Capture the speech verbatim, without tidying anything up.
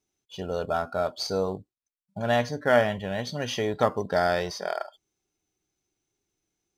should load back up. So I'm gonna exit CryEngine. I just want to show you a couple guys uh,